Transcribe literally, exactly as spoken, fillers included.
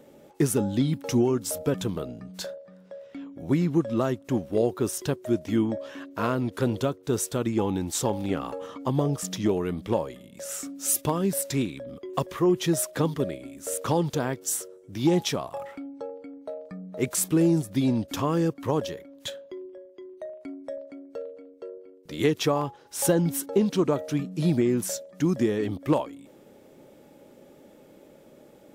is a leap towards betterment. We would like to walk a step with you and conduct a study on insomnia amongst your employees. Spice team approaches companies, contacts the H R, explains the entire project. The H R sends introductory emails to their employee.